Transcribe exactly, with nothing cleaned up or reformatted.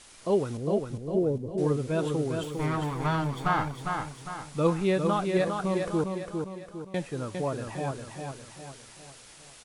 Oh, and lo and lo before the vessel was alongside, though he had not yet come to a comprehension of what had happened.